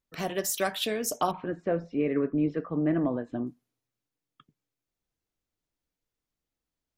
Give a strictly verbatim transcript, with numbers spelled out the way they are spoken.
repetitive structures often associated with musical minimalism.